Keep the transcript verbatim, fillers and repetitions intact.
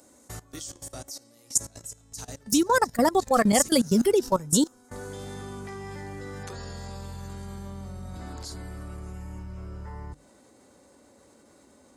விமானம் கிளம்ப போற நேரத்துல எங்கடி போற நீ?